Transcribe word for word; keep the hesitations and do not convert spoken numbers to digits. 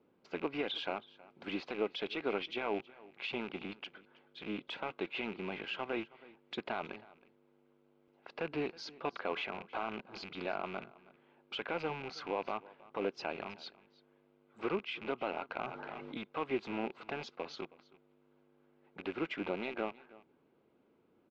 z tego wiersza dwudziestego trzeciego rozdziału Księgi Liczb, czyli czwartej Księgi Mojżeszowej, czytamy: Wtedy spotkał się Pan z Bileamem. Przekazał mu słowa, polecając: Wróć do Balaka i powiedz mu w ten sposób. Gdy wrócił do niego,